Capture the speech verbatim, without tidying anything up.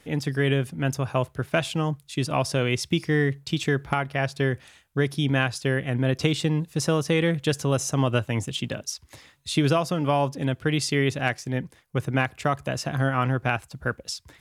integrative mental health professional. She's also a speaker, teacher, podcaster, Reiki master, and meditation facilitator, just to list some of the things that she does. She was also involved in a pretty serious accident with a Mack truck that set her on her path to purpose.